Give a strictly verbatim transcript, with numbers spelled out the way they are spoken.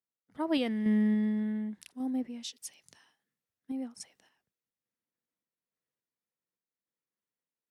Probably in... Well, maybe I should save that. Maybe I'll save that.